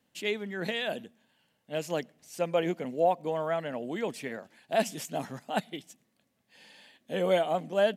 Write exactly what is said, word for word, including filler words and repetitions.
shaving your head. That's like somebody who can walk going around in a wheelchair. That's just not right. Anyway, I'm glad